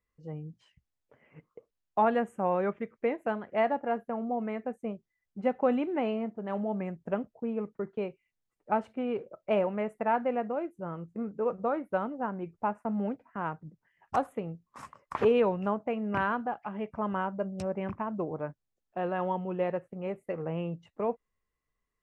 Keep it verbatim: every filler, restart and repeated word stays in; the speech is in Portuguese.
Gente, olha só, eu fico pensando, era para ser um momento assim de acolhimento, né? Um momento tranquilo, porque acho que é, o mestrado ele é dois anos. E do- Dois anos, amigo, passa muito rápido. Assim, eu não tenho nada a reclamar da minha orientadora. Ela é uma mulher assim excelente,